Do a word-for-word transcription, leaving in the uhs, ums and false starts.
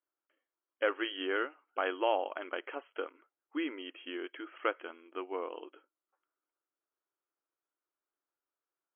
Every year, by law and by custom, we meet here to threaten the world.